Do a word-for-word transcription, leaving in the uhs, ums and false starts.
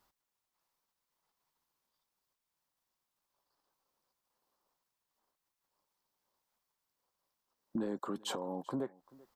네, 그렇죠. 근데